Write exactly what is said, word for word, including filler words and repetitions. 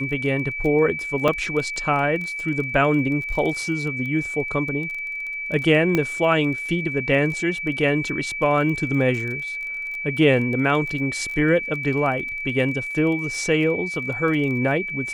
began to pour its voluptuous tides through the bounding pulses of the youthful company. Again the flying feet of the dancers began to respond to the measures. Again the mounting spirit of delight began to fill the sails of the hurrying night with